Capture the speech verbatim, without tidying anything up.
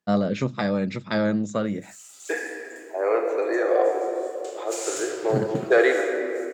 لا لا، شوف حيوان، شوف حيوان صريح. حيوان سريع، حتى الاسم موجود تقريبًا.